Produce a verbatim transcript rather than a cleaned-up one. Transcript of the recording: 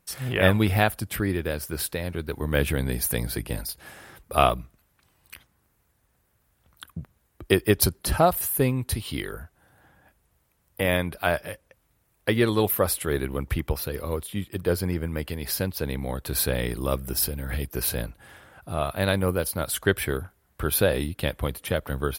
Yeah. And we have to treat it as the standard that we're measuring these things against. Um, it, it's a tough thing to hear, and I I get a little frustrated when people say, "Oh, it's, it doesn't even make any sense anymore to say love the sinner, hate the sin." Uh, and I know that's not scripture per se. You can't point to chapter and verse.